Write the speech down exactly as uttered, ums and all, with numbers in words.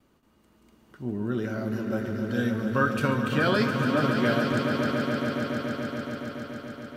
Cool, we're really high on him back in the day with Bert Tone Kelly, another guy.